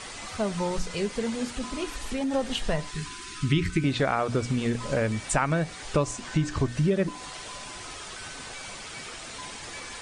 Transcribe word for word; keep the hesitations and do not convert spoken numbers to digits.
was das Elternhaus betrifft, früher oder später. Wichtig ist ja auch, dass wir ähm, zusammen das diskutieren.